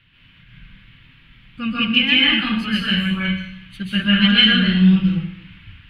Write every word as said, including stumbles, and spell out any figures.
Compitieron con Cruz el Fuerte, supervelero del mundo.